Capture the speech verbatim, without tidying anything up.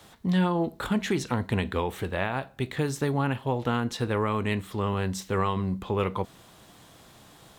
No, countries aren't going to go for that because they want to hold on to their own influence, their own political